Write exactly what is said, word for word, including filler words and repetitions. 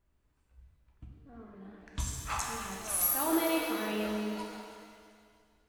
Oh no. So many frames.